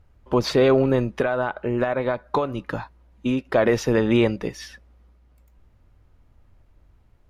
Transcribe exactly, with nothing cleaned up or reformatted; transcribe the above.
Posee una entrada larga cónica y carece de dientes.